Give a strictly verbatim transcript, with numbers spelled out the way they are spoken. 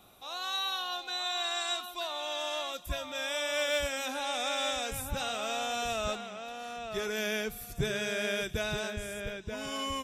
آم فاطمه هستم گرفته دست